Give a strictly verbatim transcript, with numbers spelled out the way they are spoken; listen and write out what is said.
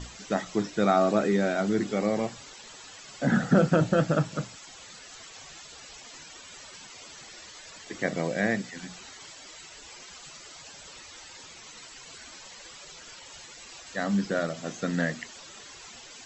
افتح كويستشن على رأي أمير كرارة. ده كان روقان كمان. يا عم سهلة، هستناك.